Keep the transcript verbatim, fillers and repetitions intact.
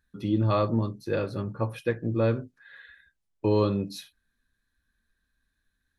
Ideen haben und sehr so im Kopf stecken bleiben. Und